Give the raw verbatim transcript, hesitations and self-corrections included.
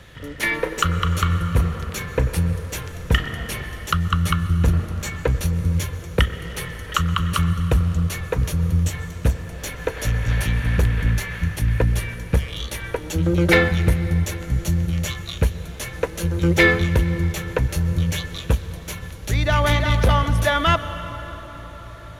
Reader, when the drums them up,